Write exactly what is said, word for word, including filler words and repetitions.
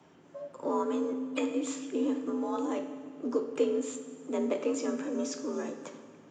Oh, I mean, at least you have more like good things than bad things in your primary school, right?